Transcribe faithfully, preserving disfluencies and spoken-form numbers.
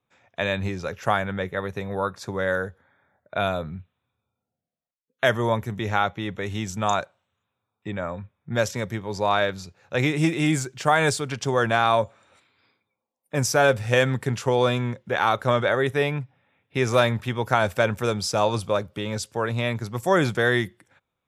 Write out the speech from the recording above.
and then he's like trying to make everything work to where um, everyone can be happy, but he's not, you know, messing up people's lives. Like he, he he's trying to switch it to where now, instead of him controlling the outcome of everything, he's letting people kind of fend for themselves, but like being a supporting hand. Because before he was very